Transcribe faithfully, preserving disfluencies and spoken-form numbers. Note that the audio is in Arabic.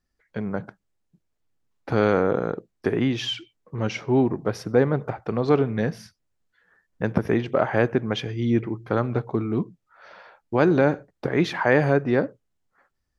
إنك ت- تعيش مشهور بس دايما تحت نظر الناس، انت تعيش بقى حياة المشاهير والكلام ده كله، ولا تعيش حياة هادية